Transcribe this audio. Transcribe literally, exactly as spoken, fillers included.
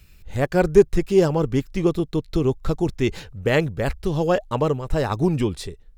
হ্যাকারদের থেকে আমার ব্যক্তিগত তথ্য রক্ষা করতে ব্যাঙ্ক ব্যর্থ হওয়ায় আমার মাথায় আগুন জ্বলছে।